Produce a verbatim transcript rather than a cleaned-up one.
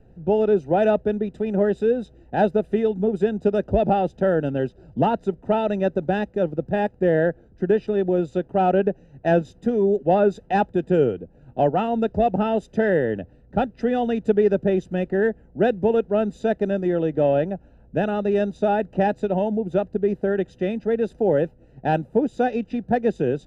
Bullet is right up in between horses as the field moves into the clubhouse turn, and there's lots of crowding at the back of the pack there. Traditionally it was uh, crowded, as two was Aptitude. Around the clubhouse turn, Country Only to be the pacemaker. Red Bullet runs second in the early going. Then on the inside, Cats at Home moves up to be third. Exchange Rate is fourth. And Fusaichi Pegasus